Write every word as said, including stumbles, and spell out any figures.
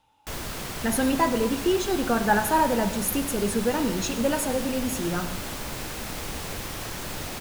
La sommità dell'edificio ricorda la Sala della Giustizia dei Super Amici della serie televisiva.